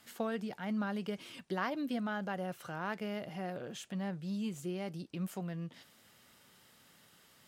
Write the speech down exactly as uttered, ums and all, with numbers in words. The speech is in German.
voll, die einmalige. Bleiben wir mal bei der Frage, Herr Spinner, wie sehr die Impfungen